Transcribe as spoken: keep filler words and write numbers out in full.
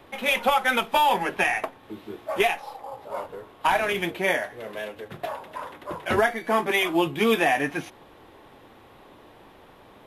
I can't talk on the phone with that. Who's this? Yes. I don't even care. You're a manager. A record company will do that. It's a